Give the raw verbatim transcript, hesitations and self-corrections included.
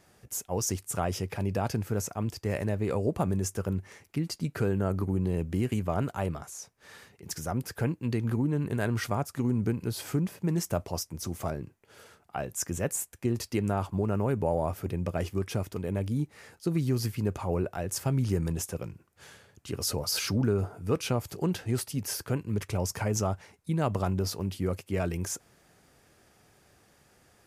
Als aussichtsreiche Kandidatin für das Amt der N R W-Europaministerin gilt die Kölner Grüne Berivan Eimers. Insgesamt könnten den Grünen in einem schwarz-grünen Bündnis fünf Ministerposten zufallen. Als gesetzt gilt demnach Mona Neubauer für den Bereich Wirtschaft und Energie sowie Josephine Paul als Familienministerin. Die Ressorts Schule, Wirtschaft und Justiz könnten mit Klaus Kaiser, Ina Brandes und Jörg Gerlings